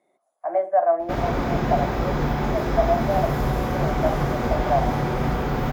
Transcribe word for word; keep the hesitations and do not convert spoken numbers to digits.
a més de reunir